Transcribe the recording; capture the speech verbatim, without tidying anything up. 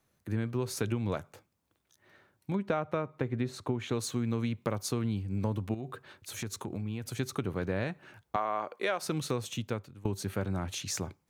kdy mi bylo sedm let. Můj táta tehdy zkoušel svůj nový pracovní notebook, co všecko umí a co všecko dovede, a já jsem musel sčítat dvouciferná čísla.